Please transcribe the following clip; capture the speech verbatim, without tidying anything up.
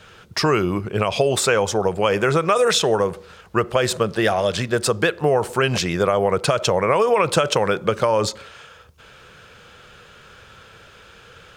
true in a wholesale sort of way. There's another sort of replacement theology that's a bit more fringy that I want to touch on. And I only want to touch on it because